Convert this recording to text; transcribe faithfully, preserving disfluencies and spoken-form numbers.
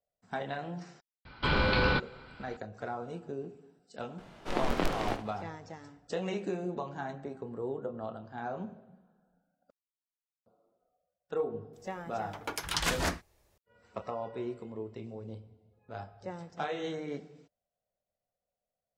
hai nắng này càng cao ní cứ chẳng còn bà chẳng ní cứ bằng hai pi cùng rú đồng nọ đằng hám trùng bà và to pi cùng rú tí mùi nè bà hay